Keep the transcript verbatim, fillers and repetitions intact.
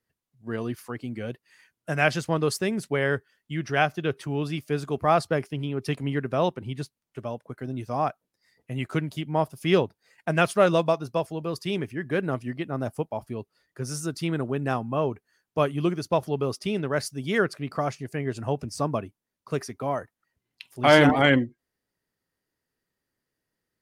really freaking good. And that's just one of those things where you drafted a toolsy physical prospect thinking it would take him a year to develop, and he just developed quicker than you thought. And you couldn't keep him off the field. And that's what I love about this Buffalo Bills team. If you're good enough, you're getting on that football field, because this is a team in a win now mode. But you look at this Buffalo Bills team, the rest of the year, it's going to be crossing your fingers and hoping somebody clicks at guard. I am, I am.